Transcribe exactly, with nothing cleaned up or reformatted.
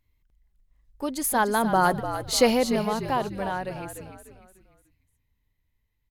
ਕੁੱਝ ਸਾਲਾਂ ਬਾਅਦ ਸ਼ਹਿਰ ਨਵਾਂ ਘਰ ਬਣਾ ਰਹੇ ਸੀ.